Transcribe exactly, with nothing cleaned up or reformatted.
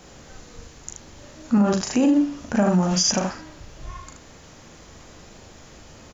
мультфильм про монстров